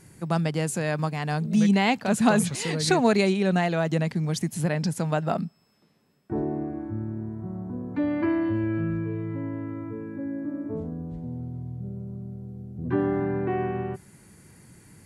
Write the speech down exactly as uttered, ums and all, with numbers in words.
Jobban megy ez magának díjnek, azaz Somorjai Ilona előadja nekünk most itt a Szerencseszombatban.